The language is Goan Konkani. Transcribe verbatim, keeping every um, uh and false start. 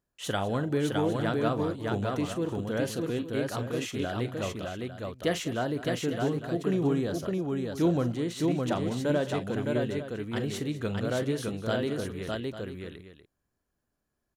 श्रावणबेळगोळ ह्या गांवांत गोमतेश्वर पुतळ्या सकयल एक आमकां शिलालेख गावता. त्या शिलालेखाचेर दोन कोंकणी वळी आसात, त्यो म्हणजे श्री चामुंडराजे करवियले आनी श्री गंगराजे सुताले करवियले.